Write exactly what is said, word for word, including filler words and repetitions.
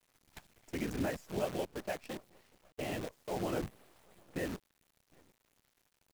So it gives a nice level of protection. And I want to then